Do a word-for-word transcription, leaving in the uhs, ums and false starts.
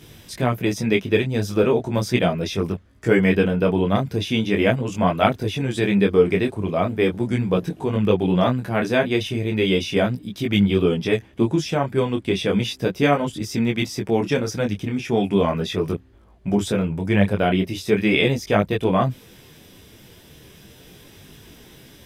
Skarfresindekilerin yazıları okumasıyla anlaşıldı. Köy meydanında bulunan taşı inceleyen uzmanlar taşın üzerinde bölgede kurulan ve bugün batık konumda bulunan Karzerya şehrinde yaşayan iki bin yıl önce dokuz şampiyonluk yaşamış Tatianos isimli bir sporcu anısına dikilmiş olduğu anlaşıldı. Bursa'nın bugüne kadar yetiştirdiği en eski atlet olan